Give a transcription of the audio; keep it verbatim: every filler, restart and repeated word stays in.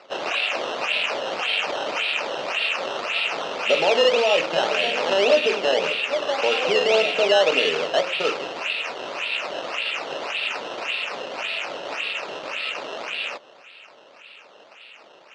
The moment of the lifetime, a terrific moment for Cuba Vladimir at Turkey.